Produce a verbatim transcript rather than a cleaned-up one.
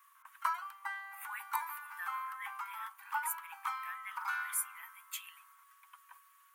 Fue cofundador del Teatro Experimental de la Universidad de Chile.